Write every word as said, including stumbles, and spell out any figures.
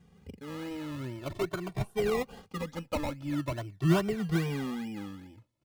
Hmm, okey, terima kasih. Kita jumpa lagi dalam dua minggu.